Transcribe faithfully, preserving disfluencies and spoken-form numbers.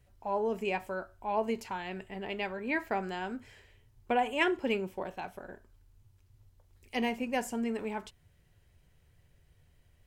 all of the effort all the time and I never hear from them, but I am putting forth effort. And I think that's something that we have to